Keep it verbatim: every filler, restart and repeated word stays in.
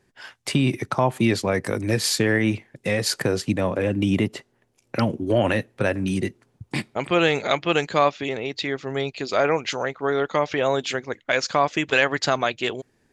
Tea, coffee is like a necessary S because you know I need it. I don't want it, but I need it. I'm putting I'm putting coffee in A tier for me because I don't drink regular coffee. I only drink like iced coffee, but every time I get one,